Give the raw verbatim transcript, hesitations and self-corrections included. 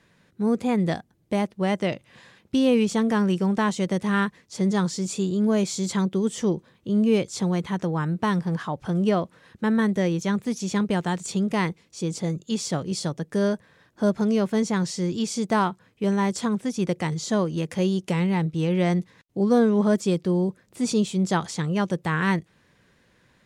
Mood ten 的 Bad Weather。毕业于香港理工大学的他，成长时期因为时常独处，音乐成为他的玩伴和好朋友，慢慢的也将自己想表达的情感写成一首一首的歌。和朋友分享时意识到，原来唱自己的感受也可以感染别人，无论如何解读，自行寻找想要的答案。